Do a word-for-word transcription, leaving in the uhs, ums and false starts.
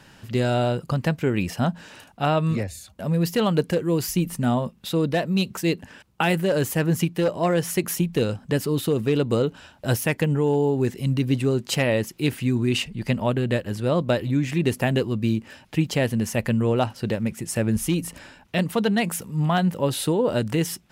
Their contemporaries, huh? Um, yes. I mean, we're still on the third row seats now, so that makes it either a seven-seater or a six-seater that's also available. A second row with individual chairs, if you wish, you can order that as well. But usually the standard will be three chairs in the second row, lah. So that makes it seven seats. And for the next month or so, uh, this